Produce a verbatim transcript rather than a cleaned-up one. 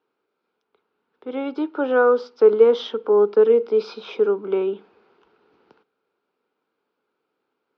переведи пожалуйста леше полторы тысячи рублей